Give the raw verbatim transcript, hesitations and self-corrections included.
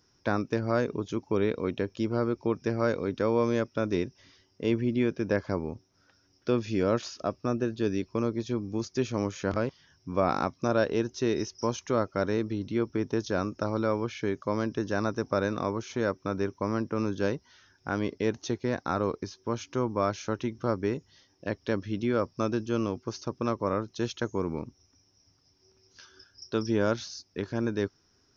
টানতে হয় উঁচু করে, ওইটা কিভাবে করতে হয় ওইটাও আমি আপনাদের এই ভিডিওতে দেখাবো। তো ভিউয়ার্স, আপনাদের যদি কোনো কিছু বুঝতে সমস্যা হয় বা আপনারা এর চেয়ে স্পষ্ট আকারে ভিডিও পেতে চান তাহলে অবশ্যই কমেন্টে জানাতে পারেন। অবশ্যই আপনাদের কমেন্ট অনুযায়ী আমি এর থেকে আরও স্পষ্ট বা সঠিকভাবে একটা ভিডিও আপনাদের জন্য উপস্থাপনা করার চেষ্টা করব। তো ভিউয়ার্স, এখানে দেখ